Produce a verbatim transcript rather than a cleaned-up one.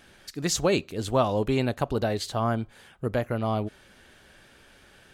this week as well. It'll be in a couple of days' time. Rebecca and I